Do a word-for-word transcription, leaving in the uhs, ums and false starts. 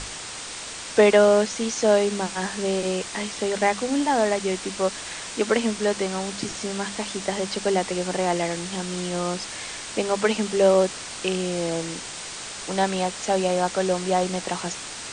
Pero sí soy más de, ay, soy reacumuladora. Yo tipo, yo por ejemplo tengo muchísimas cajitas de chocolate que me regalaron mis amigos. Tengo por ejemplo em, una amiga que se había ido a Colombia y me trajo